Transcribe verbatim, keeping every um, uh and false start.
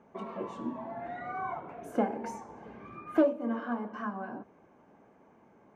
Education, sex, faith in a higher power.